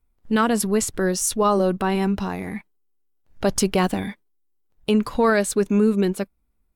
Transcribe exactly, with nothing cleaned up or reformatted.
not as whispers swallowed by empire, but together, in chorus with movements